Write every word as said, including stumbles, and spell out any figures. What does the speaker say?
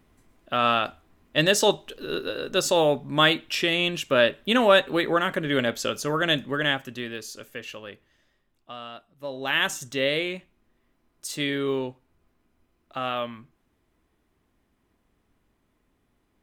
Uh, and this will uh, this will might change, but you know what? Wait, we're not going to do an episode, so we're gonna we're gonna have to do this officially. Uh, the last day to um